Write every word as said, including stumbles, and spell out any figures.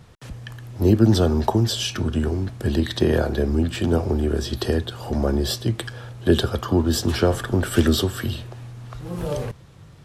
Neben seinem Kunststudium belegte er an der Münchener Universität Romanistik, Literaturwissenschaft und Philosophie.